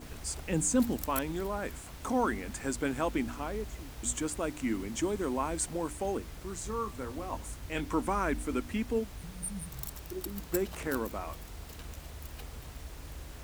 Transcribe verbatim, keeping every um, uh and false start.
and simplifying your life. Corient has been helping high achievers just like you enjoy their lives more fully, preserve their wealth, and provide for the people they care about.